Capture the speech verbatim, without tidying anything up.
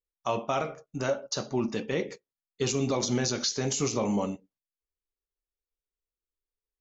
El parc de Chapultepec és un dels més extensos del món.